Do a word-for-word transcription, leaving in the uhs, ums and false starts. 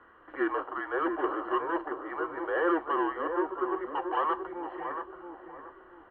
Que los primeros pues son los que tienen dinero, pero yo no tengo ni papá la pinche.